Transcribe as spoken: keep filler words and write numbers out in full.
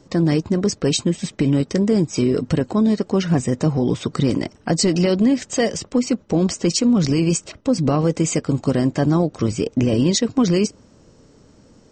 та навіть небезпечною суспільною тенденцією, переконує також газета «Голос України». Адже для одних це спосіб помсти чи можливість позбавитися конкурента на окрузі, для інших – можливість